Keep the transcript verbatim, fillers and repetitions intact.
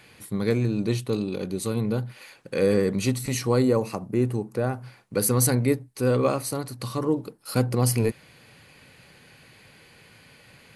في مجال الديجيتال ديزاين ده. آه، مشيت فيه شوية وحبيته وبتاع. بس مثلا جيت بقى في سنة التخرج خدت مثلا